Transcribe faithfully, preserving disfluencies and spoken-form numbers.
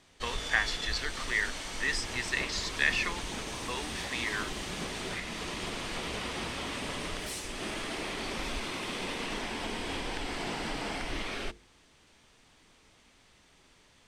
Both passages are clear. This is a special Ophir.